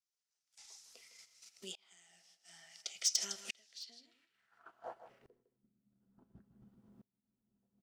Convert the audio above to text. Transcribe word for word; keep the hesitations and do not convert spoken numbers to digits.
We have uh, textile production.